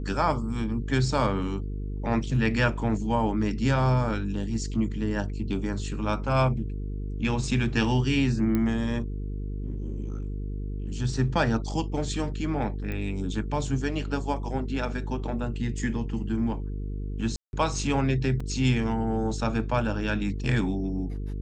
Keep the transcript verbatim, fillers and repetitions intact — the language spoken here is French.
grave que ça. Euh, entre les guerres qu'on voit aux médias, les risques nucléaires qui deviennent sur la table, il y a aussi le terrorisme. Mais je sais pas, il y a trop de tensions qui montent et j'ai pas souvenir d'avoir grandi avec autant d'inquiétudes autour de moi. Je sais pas si on était petit et on savait pas la réalité ou